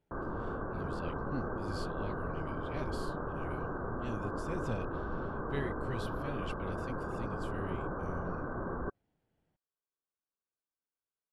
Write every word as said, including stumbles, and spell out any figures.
And I was like, hmm, is this a lager? And he goes, yes. And I go, yeah, that says that very crisp finish, but I think the thing that's very um,